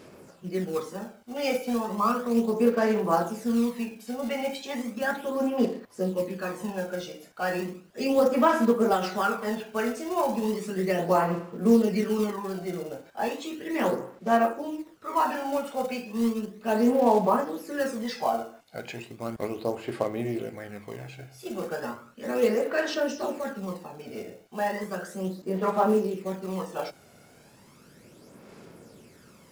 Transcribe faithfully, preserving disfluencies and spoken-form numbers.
din bursă. Nu este normal că un copil care învață să nu, fi, să nu beneficieze de absolut nimic. Sunt copii care sunt năcăjeți, care îi motivați să ducă la școală pentru că părinții nu au de unde să le dea bani lună de lună, lună de lună. Aici îi primeau. Dar acum, probabil mulți copii care nu au bani nu se lăsă de școală. Acești bani ajutau și familiile mai nevoiașe? Sigur că da. Erau elevi care și ajutau foarte mult familiile. Mai ales dacă sunt dintr-o familie foarte mulți la școală.